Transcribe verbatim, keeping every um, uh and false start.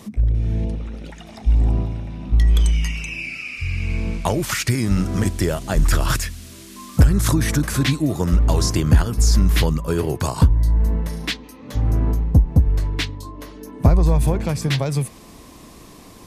Aufstehen mit der Eintracht. Dein Frühstück für die Ohren aus dem Herzen von Europa. Weil wir so erfolgreich sind, weil so